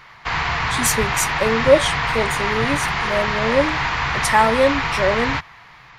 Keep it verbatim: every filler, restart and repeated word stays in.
She speaks English, Cantonese, Mandarin, Italian, German.